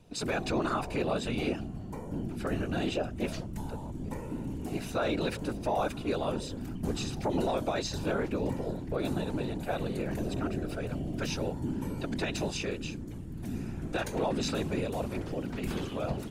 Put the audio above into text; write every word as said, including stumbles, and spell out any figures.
It's about two and a half kilos a year for Indonesia. If if they lift to five kilos, which is from a low base is very doable, we're going to need a million cattle a year in this country to feed them, for sure. The potential is huge. That will obviously be a lot of imported beef as well.